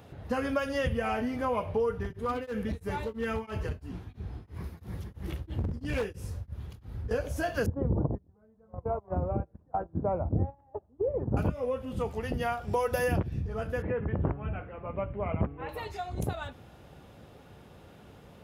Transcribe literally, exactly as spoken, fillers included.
tabimanye ebyalinga wa bode twale embizze ekomya wanjati yes sente simbuzibalira azisala ate obotuusa okulinnya boda ya ebaddeko embizze omwana gamba batwala ate ekyowulisa bantu